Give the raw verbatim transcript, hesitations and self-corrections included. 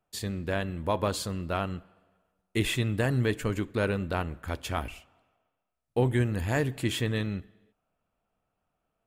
annesinden, babasından, eşinden ve çocuklarından kaçar. O gün her kişinin